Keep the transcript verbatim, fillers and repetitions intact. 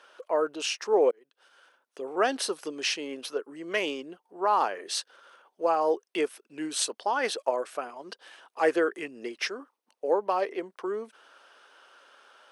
are destroyed, the rents of the machines that remain rise, while if new supplies are found, either in nature or by improved